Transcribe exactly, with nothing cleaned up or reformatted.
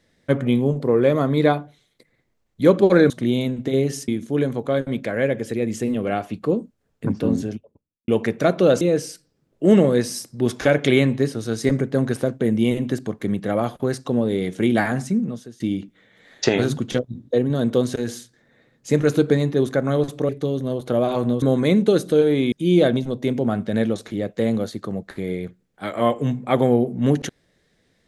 No hay ningún problema. Mira, yo por los clientes y full enfocado en mi carrera, que sería diseño gráfico, Ujú. entonces lo que trato de hacer es, uno, es buscar clientes, o sea, siempre tengo que estar pendientes porque mi trabajo es como de freelancing, no sé si has Sí, escuchado el término, entonces siempre estoy pendiente de buscar nuevos proyectos, nuevos trabajos, nuevos momentos, estoy y al mismo tiempo mantener los que ya tengo, así como que ha- ha- un- hago mucho.